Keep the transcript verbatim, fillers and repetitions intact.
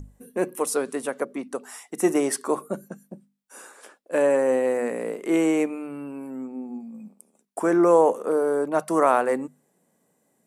forse avete già capito, è tedesco. eh, e mh, quello eh, naturale